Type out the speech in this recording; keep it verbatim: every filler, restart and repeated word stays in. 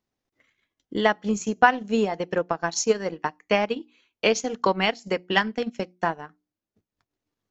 La principal via de propagació del bacteri és el comerç de planta infectada.